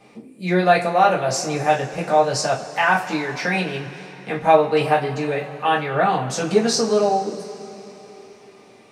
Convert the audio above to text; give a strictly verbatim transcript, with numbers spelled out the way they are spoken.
you're like a lot of us and you had to pick all this up after your training and probably had to do it on your own. So give us a little